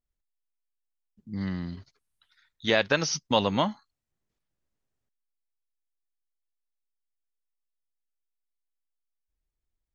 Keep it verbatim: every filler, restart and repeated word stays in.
Hmm. Yerden ısıtmalı mı?